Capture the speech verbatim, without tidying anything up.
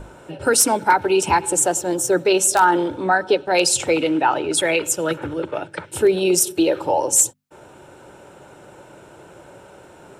Personal property tax assessments are based on market price trade-in values, right? So like the Blue Book for used vehicles.